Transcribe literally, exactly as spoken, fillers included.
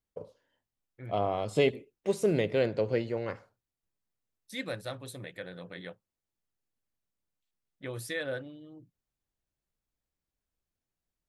嗯，呃，所以不是每个人都会用啊。基本上不是每个人都会用，有些人